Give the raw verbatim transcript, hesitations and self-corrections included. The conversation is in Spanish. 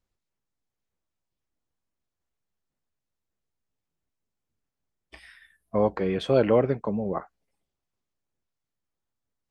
Ok, eso del orden, ¿cómo va?